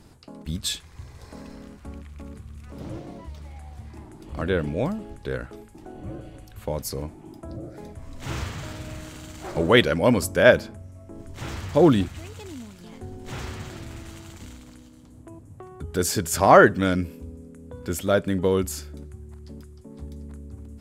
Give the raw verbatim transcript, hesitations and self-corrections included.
Beach. Are there more? There. Thought so. Oh wait, I'm almost dead. Holy. This hits hard, man. This lightning bolts.